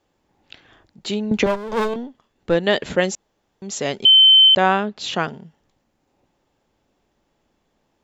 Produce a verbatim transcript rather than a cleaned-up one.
Jing Jun Hong, Bernard Francis James and Iskandar Shah